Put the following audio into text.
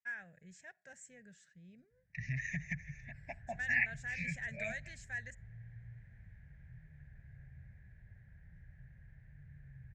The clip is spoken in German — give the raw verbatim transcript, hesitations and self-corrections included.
Wow, ich habe das hier geschrieben. Ich meine, wahrscheinlich eindeutig, weil es